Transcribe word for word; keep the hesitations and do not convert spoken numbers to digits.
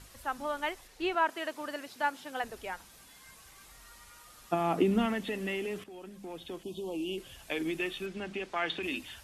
സംഭവങ്ങൾ. ഈ വാർത്തയുടെ കൂടുതൽ വിശദാംശങ്ങൾ എന്തൊക്കെയാണ്? ഇന്നാണ് ചെന്നൈയിലെ ഫോറിൻ പോസ്റ്റ് ഓഫീസ് വഴി വിദേശത്ത് നിന്നെത്തിയ പാഴ്സലിൽ